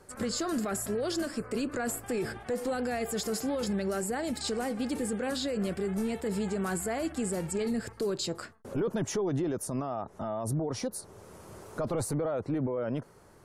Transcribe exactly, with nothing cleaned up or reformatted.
Причем два сложных и три простых. Предполагается, что сложными глазами пчела видит изображение предмета в виде мозаики из отдельных точек. Летные пчелы делятся на а, сборщиц, которые собирают либо